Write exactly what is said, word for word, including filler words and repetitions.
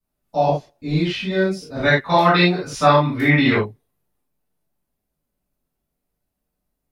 of Asians recording some video.